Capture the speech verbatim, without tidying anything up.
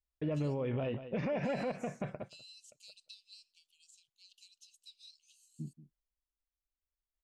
Ya me voy, bye. Es, es carta blanca para hacer cualquier chiste malo.